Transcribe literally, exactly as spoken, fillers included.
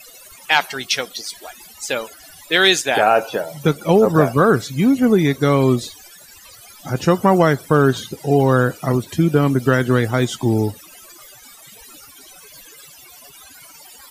after he choked his wife. So there is that. Gotcha. The old okay. reverse. Usually it goes, I choked my wife first, or I was too dumb to graduate high school.